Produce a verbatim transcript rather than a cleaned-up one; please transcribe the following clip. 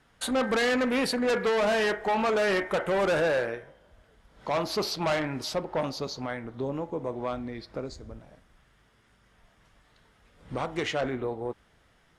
इसमें ब्रेन भी इसलिए दो है, एक कोमल है एक कठोर है। कॉन्शियस माइंड, सब कॉन्शियस माइंड, दोनों को भगवान ने इस तरह से बनाया। भाग्यशाली लोग होते